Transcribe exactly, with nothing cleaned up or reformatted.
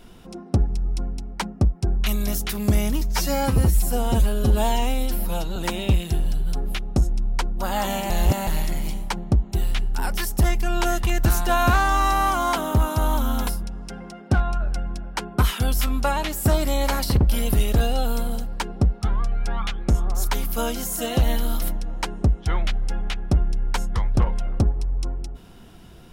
And there's too many jealous sort of life I live. Why? I'll just take a look at the stars. I heard somebody say that I should give it up. Speak for yourself.